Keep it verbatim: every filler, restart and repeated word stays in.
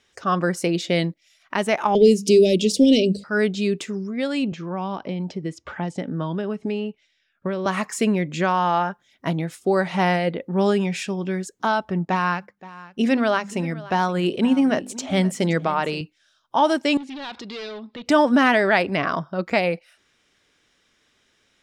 conversation. As I always do, I just want to encourage you to really draw into this present moment with me, relaxing your jaw and your forehead, rolling your shoulders up and back, back even relaxing even your relaxing belly, your anything belly, that's anything tense that's in your tense body. All the things you have to do, they don't matter right now, okay?